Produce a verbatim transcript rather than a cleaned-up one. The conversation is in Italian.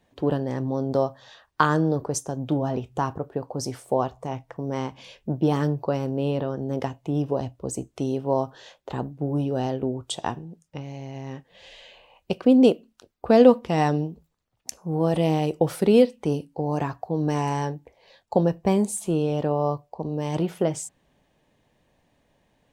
nel mondo hanno questa dualità proprio così forte, come bianco e nero, negativo e positivo, tra buio e luce. E, e quindi quello che vorrei offrirti ora come, come pensiero, come riflessione,